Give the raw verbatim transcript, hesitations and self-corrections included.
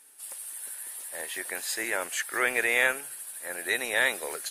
As you can see, I'm screwing it in, and at any angle it's